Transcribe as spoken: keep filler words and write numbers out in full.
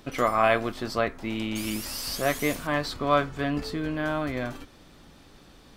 Metro High, which is like the second high school I've been to now, yeah.